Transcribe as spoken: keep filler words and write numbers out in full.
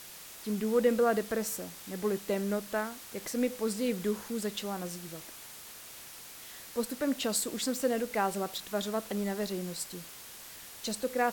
Tím důvodem byla deprese, neboli temnota, jak se mi později v duchu začala nazývat. Postupem času už jsem se nedokázala přetvařovat ani na veřejnosti. Častokrát